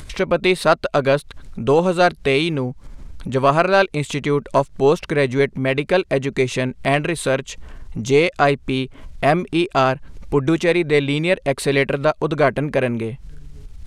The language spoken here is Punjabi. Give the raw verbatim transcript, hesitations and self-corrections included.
ਰਾਸ਼ਟਰਪਤੀ ਸੱਤ ਅਗਸਤ ਦੋ ਹਜ਼ਾਰ ਤੇਈ ਨੂੰ Jawahar Lal institute of post graduate medical education and research ਜੇ ਆਈ P M E R, Puducherry ਦੇ ਲੀਨੀਅਰ ਐਕਸੇਲੇਟਰ ਦਾ ਉਦਘਾਟਨ ਕਰਨਗੇ।